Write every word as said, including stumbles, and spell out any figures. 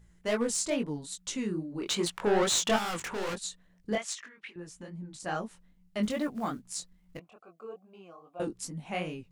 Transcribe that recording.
There were stables, too, which his poor starved horse, less scrupulous than himself, entered at once, and took a good meal of oats and hay.